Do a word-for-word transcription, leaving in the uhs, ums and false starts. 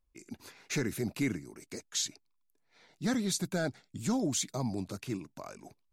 Sheriffin kirjuri keksi. Järjestetään jousiammuntakilpailu.